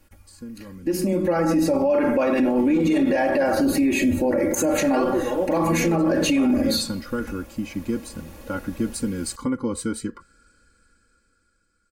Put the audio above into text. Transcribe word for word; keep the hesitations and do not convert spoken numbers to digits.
This new prize is awarded by the Norwegian Data Association for exceptional professional achievements. And Treasurer Keisha Gibson. Doctor Gibson is Clinical Associate